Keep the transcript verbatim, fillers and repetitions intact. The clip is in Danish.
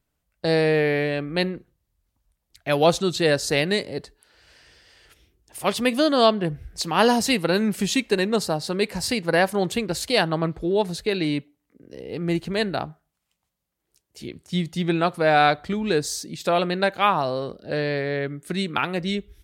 Øh, men er jo også nødt til at sande, at folk, som ikke ved noget om det, som aldrig har set, hvordan en fysik den ændrer sig, som ikke har set, hvad der er for nogle ting, der sker, når man bruger forskellige øh, medicamenter, de, de, de vil nok være clueless i større eller mindre grad, øh, fordi mange af de